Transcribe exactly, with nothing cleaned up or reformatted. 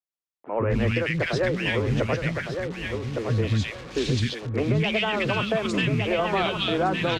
Molt bé, més tires cap allà i molt cap allà, cap allà i cap allà. Vinga, ja, què tal? Com estem? Sí, home, cuidat,